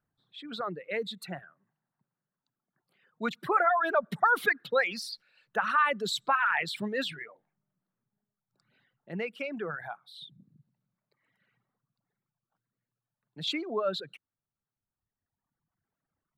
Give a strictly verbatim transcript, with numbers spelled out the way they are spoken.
She was on the edge of town, which put her in a perfect place to hide the spies from Israel. And they came to her house. Now she was a